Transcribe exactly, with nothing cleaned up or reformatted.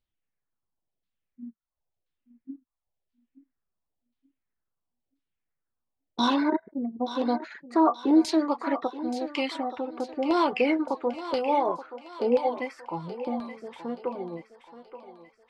ああ、なるほど。じゃあ、友人が彼とコミュニケーションを取るときは、言語としては英語ですかね？それとも